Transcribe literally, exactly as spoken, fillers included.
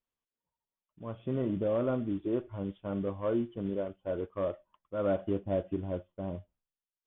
ماشین ایده‌آلم ویژهی پنجشنبه‌هایی که میرم سر کار و بقیه تعطیل هستن.